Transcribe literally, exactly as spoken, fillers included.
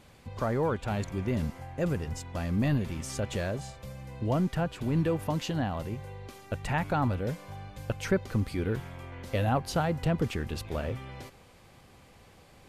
prioritized within, evidenced by amenities such as one-touch window functionality, a tachometer, a trip computer, an outside temperature display,